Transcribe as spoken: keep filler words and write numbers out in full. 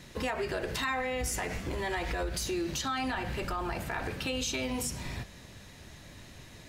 Yeah, we go to Paris, I, and then I go to China, I pick all my fabrications.